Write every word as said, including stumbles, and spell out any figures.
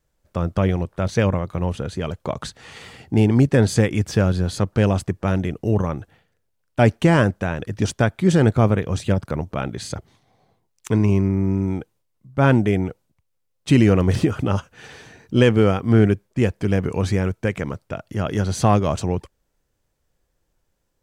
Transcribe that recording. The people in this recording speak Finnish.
tai tajunnut tämä seuraava, joka nousee sijalle kaksi, niin miten se itse asiassa pelasti bändin uran, tai kääntäen, että jos tämä kyseinen kaveri olisi jatkanut bändissä, niin bändin chiliona miljoonaa levyä myynyt tietty levy olisi jäänyt tekemättä, ja, ja se saaga olisi ollut